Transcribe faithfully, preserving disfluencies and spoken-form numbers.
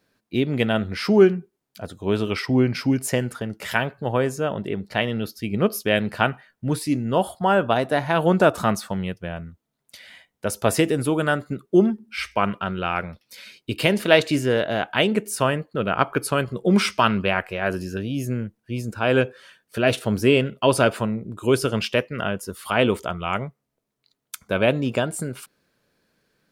eben genannten Schulen, also größere Schulen, Schulzentren, Krankenhäuser und eben Kleinindustrie genutzt werden kann, muss sie nochmal weiter heruntertransformiert werden. Das passiert in sogenannten Umspannanlagen. Ihr kennt vielleicht diese äh, eingezäunten oder abgezäunten Umspannwerke, ja, also diese riesen, riesen Teile, vielleicht vom Sehen, außerhalb von größeren Städten als äh, Freiluftanlagen. Da werden die ganzen